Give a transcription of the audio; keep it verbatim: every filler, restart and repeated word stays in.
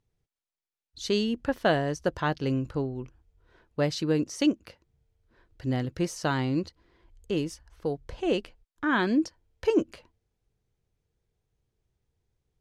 She prefers the paddling pool, where she won't sink. Penelope's sound is for pig and pink.